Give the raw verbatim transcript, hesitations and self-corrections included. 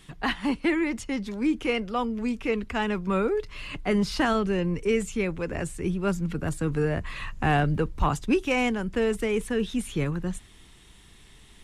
a Heritage Weekend, long weekend kind of mode. And Sheldon is here with us. He wasn't with us over the, um, the past weekend on Thursday, so he's here with us